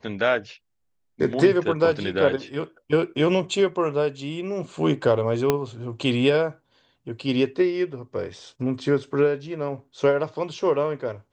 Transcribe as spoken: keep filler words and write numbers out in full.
oportunidade? Eu tive a Muita oportunidade de ir, cara. oportunidade. Eu, eu, eu não tive a oportunidade de ir e não fui, cara. Mas eu, eu queria, eu queria ter ido, rapaz. Não tive essa oportunidade de ir, não. Só era fã do Chorão, hein, cara.